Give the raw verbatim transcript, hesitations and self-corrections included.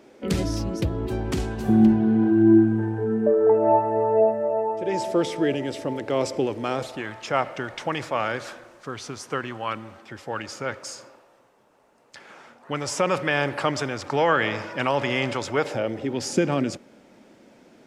in this season. Today's first reading is from the Gospel of Matthew, chapter twenty-five, verses thirty-one through forty-six. When the Son of Man comes in his glory and all the angels with him, he will sit on his